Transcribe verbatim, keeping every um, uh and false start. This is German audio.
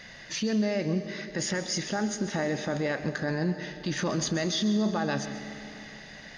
Vier Mägen, weshalb sie Pflanzenteile verwerten können, die für uns Menschen nur Ballast sind.